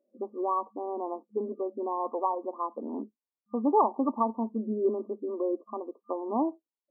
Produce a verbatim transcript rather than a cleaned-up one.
this reaction and like things breaking up, but why is it happening? So I was like, oh, I think a podcast would be an interesting way to kind of explain this.